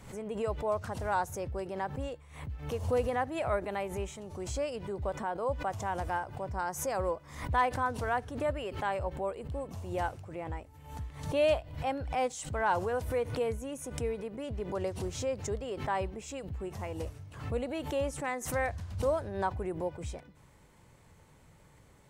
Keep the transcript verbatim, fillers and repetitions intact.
जिंदगी ओपर खतरा से कोई गिना भी कि कोई गिना भी ऑर्गेनाइजेशन कुशे इदु कोथा दो पचा लगा कोथा से और ताई खान परा किदिया भी ताई ओपर इकु बिया कुरियानाई के एम एच परा वेलफ्रेड के जी सिक्योरिटी भी दिबोले कुशे जुदी ताई बिशी भुई खाइले होली भी केस ट्रांसफर तो नाकुरिबो कुशे